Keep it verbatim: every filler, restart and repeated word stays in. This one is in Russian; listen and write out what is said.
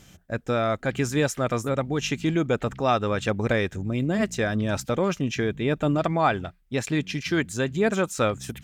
Это, как известно, разработчики любят откладывать апгрейд в мейннете, они осторожничают, и это нормально. Если чуть-чуть задержится, все-таки